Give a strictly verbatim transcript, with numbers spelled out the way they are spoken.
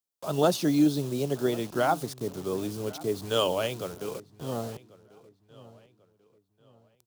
Unless you're using the integrated graphics capabilities, in which case, no, I ain't going to do it. Right.